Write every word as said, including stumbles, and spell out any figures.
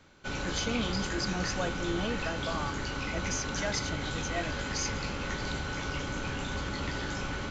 The change was most likely made by Bond at the suggestion of his editors.